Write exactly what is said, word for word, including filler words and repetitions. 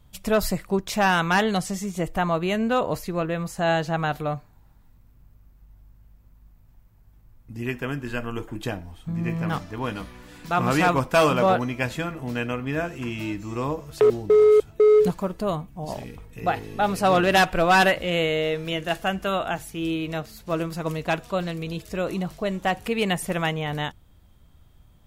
Se escucha mal, no sé si se está moviendo o si volvemos a llamarlo. Directamente ya no lo escuchamos, directamente. No. Bueno, Vamos nos había a... costado la Vol- comunicación una enormidad y duró segundos. ¿Nos cortó? Oh. Sí, eh, bueno, vamos a volver a probar. Eh, mientras tanto, así nos volvemos a comunicar con el ministro y nos cuenta qué viene a hacer mañana.